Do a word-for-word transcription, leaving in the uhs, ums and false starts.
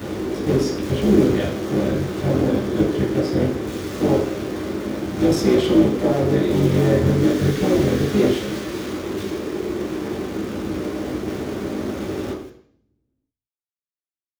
Finsk personlighet kan uttrycka sig. Och jag ser så mycket av det i hur kunder beter sig.